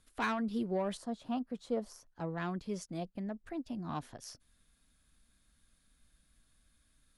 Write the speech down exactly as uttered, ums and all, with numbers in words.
found he wore such handkerchiefs around his neck in the printing office.